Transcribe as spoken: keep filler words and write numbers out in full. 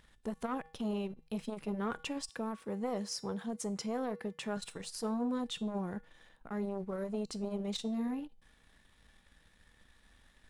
The thought came, if you cannot trust God for this, when Hudson Taylor could trust for so much more, are you worthy to be a missionary?